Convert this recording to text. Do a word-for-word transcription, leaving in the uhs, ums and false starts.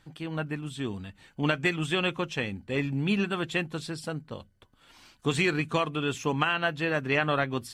Anche una delusione, una delusione cocente, è il millenovecentosessantotto. Così il ricordo del suo manager Adriano Ragozzini.